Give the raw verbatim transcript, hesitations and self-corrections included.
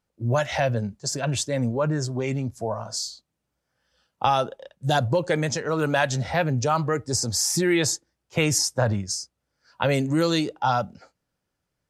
what heaven, just understanding what is waiting for us. Uh, that book I mentioned earlier, Imagine Heaven, John Burke did some serious case studies. I mean, really, uh,